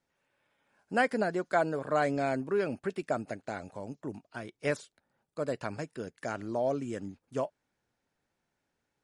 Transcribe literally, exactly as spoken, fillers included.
ในขณะเดียวกันรายงานเรื่องพฤติกรรมต่างๆของกลุ่ม ไอ เอส ก็ได้ทำให้เกิดการล้อเลียนเยาะ